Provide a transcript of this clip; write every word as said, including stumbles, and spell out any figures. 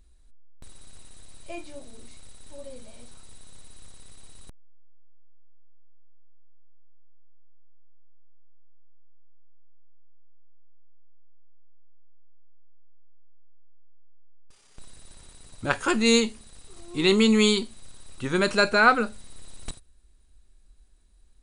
et du rouge pour les lèvres. Mercredi, il est minuit. Tu veux mettre la table ?